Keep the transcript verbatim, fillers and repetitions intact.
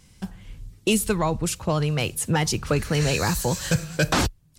is the Roll Bush Quality Meats Magic Weekly Meat Raffle.